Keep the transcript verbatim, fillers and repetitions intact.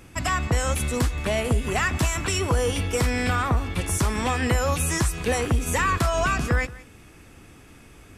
I got bills to pay. I can't be waking up at someone else's place. I